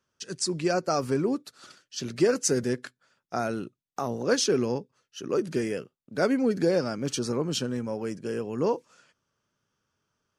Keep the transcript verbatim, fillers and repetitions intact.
את סוגיית האבלות של גר צדק על ההורה שלו שלא יתגייר. גם אם הוא יתגייר, האמת שזה לא משנה אם ההורה יתגייר או לא,